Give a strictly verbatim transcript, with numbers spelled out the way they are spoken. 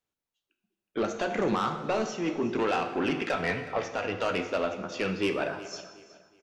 L'estat romà va decidir controlar políticament els territoris de les nacions iberes.